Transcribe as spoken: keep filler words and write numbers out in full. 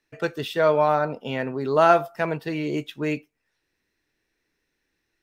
put the show on, and we love coming to you each week.